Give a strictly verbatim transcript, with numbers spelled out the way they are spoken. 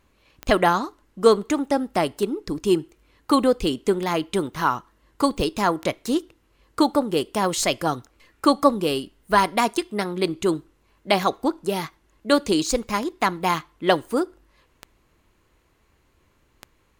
Theo đó, gồm Trung tâm Tài chính Thủ Thiêm, khu đô thị tương lai Trường Thọ, khu thể thao Rạch Chiếc, khu công nghệ cao Sài Gòn, khu công nghệ và đa chức năng Linh Trung, Đại học Quốc gia, đô thị sinh thái Tam Đa, Long Phước,